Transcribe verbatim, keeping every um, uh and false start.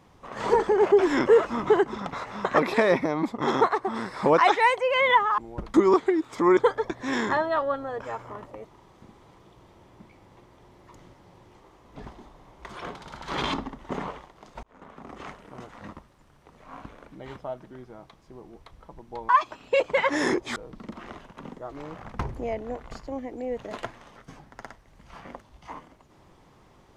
Okay. Um, what I tried to get it out. He threw it. I only got one little drop on my face. Negative five degrees out. Let's see what cup of boiling. Got me? Yeah, no, just don't hit me with it.